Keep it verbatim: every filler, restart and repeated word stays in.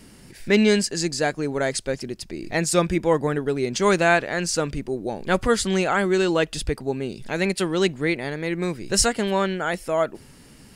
Minions is exactly what I expected it to be, and some people are going to really enjoy that, and some people won't. Now, personally, I really like Despicable Me. I think it's a really great animated movie. The second one, I thought...